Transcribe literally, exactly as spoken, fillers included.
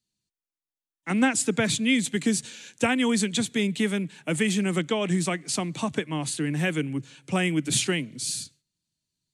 And that's the best news, because Daniel isn't just being given a vision of a God who's like some puppet master in heaven with, playing with the strings.